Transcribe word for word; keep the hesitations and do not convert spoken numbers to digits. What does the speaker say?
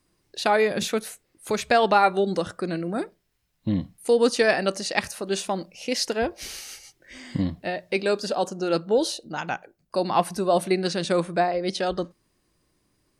zou je een soort voorspelbaar wonder kunnen noemen. Hmm. Voorbeeldje, en dat is echt van, dus van gisteren. Hmm. Uh, ik loop dus altijd door dat bos. Nou, daar komen af en toe wel vlinders en zo voorbij, weet je wel. Dat